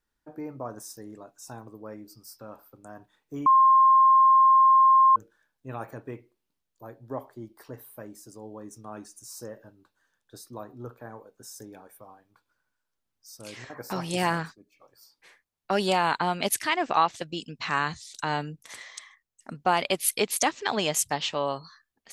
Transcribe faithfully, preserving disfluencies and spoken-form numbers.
being by the sea, like the sound of the waves and stuff, and then you know, like a big, like rocky cliff face is always nice to sit and just like look out at the sea, I find. So Nagasaki oh yeah, is a good choice. Oh yeah, um, it's kind of off the beaten path, um, but it's it's definitely a special